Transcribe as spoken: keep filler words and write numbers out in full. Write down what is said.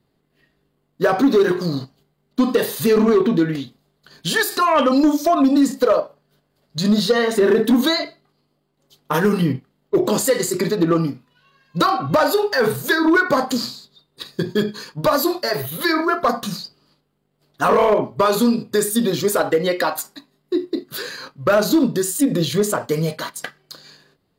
Il n'y a plus de recours. Tout est verrouillé autour de lui. Jusqu'à le nouveau ministre du Niger s'est retrouvé à l'ONU, au Conseil de sécurité de l'ONU. Donc, Bazoum est verrouillé partout. Bazoum est verrouillé partout. Alors, Bazoum décide de jouer sa dernière carte. Bazoum décide de jouer sa dernière carte.